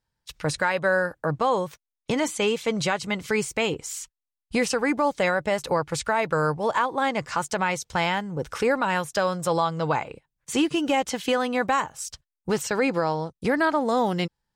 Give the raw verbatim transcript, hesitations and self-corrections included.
prescriber, or both in a safe and judgment-free space. Your Cerebral therapist or prescriber will outline a customized plan with clear milestones along the way, so you can get to feeling your best. With Cerebral, you're not alone in